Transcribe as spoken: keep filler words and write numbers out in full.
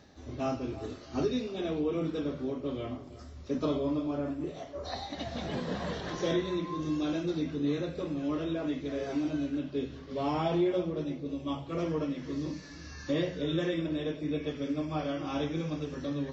അതിലിങ്ങനെ ഓരോരുത്തരുടെ ഫോട്ടോ കാണാം. എത്ര കോന്തന്മാരാണെങ്കിൽ ചരിഞ്ഞ് നിൽക്കുന്നു, മലന്ന് നിൽക്കുന്നു, ഏതൊക്കെ മോഡലിലാ നിൽക്കണേ. അങ്ങനെ നിന്നിട്ട് ഭാര്യയുടെ കൂടെ നിൽക്കുന്നു, മക്കളുടെ കൂടെ നിൽക്കുന്നു. ഏഹ് എല്ലാരും ഇങ്ങനെ നിരത്തിയിട്ട പെങ്ങന്മാരാണ്. ആരെങ്കിലും വന്ന് പെട്ടെന്ന്